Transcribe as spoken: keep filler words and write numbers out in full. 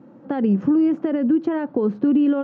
Tariful este reducerea costurilor